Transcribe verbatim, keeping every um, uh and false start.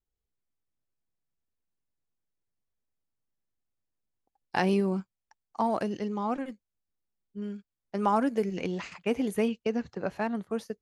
ايوه. اه ال- المعارض. مم. المعارض ال- الحاجات اللي زي كده بتبقى فعلا فرصة